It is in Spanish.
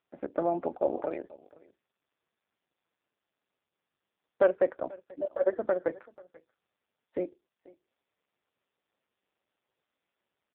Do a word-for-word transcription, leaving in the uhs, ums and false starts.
Se toma un poco aburrido. Perfecto, me parece perfecto. Sí.